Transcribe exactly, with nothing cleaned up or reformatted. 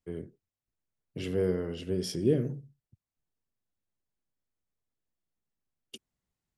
Et je vais, euh, je vais essayer, hein.